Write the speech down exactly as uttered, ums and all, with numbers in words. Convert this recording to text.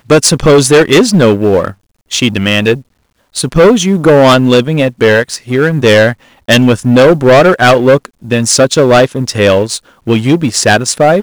But suppose there is no war, she demanded. Suppose you go on living at barracks here and there, and with no broader outlook than such a life entails, will you be satisfied?